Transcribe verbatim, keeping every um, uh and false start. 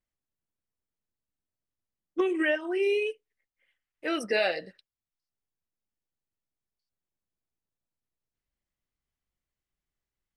Oh, really? It was good.